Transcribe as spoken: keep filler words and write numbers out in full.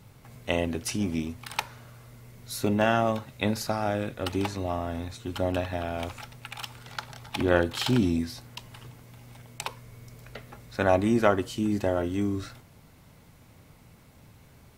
and the T V. So now inside of these lines you're going to have your keys. So now these are the keys that are used